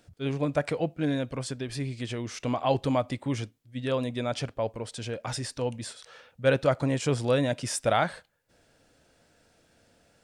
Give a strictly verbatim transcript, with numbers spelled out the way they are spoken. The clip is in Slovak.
To je už len také oplnenie proste tej psychiky, že už to má automatiku, že videl, niekde načerpal proste, že asi z toho by... Bere to ako niečo zlé, nejaký strach.